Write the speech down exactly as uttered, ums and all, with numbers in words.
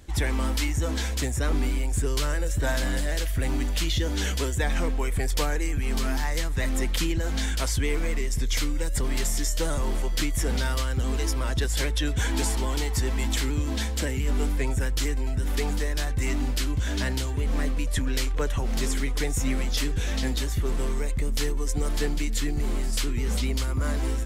Turn my visa, since I'm being so honest, thought I had a fling with Keisha. Was at her boyfriend's party, we were high off that tequila. I swear it is the truth, I told your sister over pizza. Now I know this might just hurt you, just want it to be true. Tell you the things I didn't, the things that I didn't do. I know it might be too late, but hope this frequency reach you. And just for the record, there was nothing between me and Sue. You see, my mind is